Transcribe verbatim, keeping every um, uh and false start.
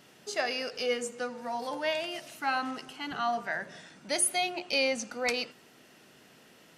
Show you is the Rollaway from Ken Oliver. This thing is great